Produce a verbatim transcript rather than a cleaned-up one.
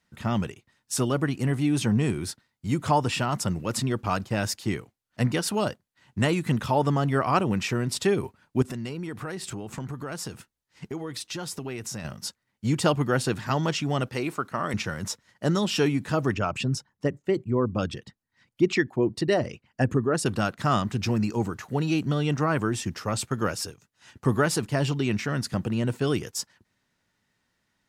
comedy, celebrity interviews, or news, you call the shots on what's in your podcast queue. And guess what? Now you can call them on your auto insurance too with the Name Your Price tool from Progressive. It works just the way it sounds. You tell Progressive how much you want to pay for car insurance, and they'll show you coverage options that fit your budget. Get your quote today at Progressive dot com to join the over twenty-eight million drivers who trust Progressive. Progressive Casualty Insurance Company and Affiliates.